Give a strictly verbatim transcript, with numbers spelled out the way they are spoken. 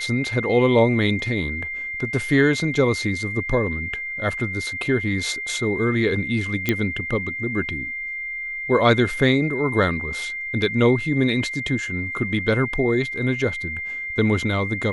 Saxons had all along maintained that the fears and jealousies of the Parliament, after the securities so early and easily given to public liberty, were either feigned or groundless, and that no human institution could be better poised and adjusted than was now the government.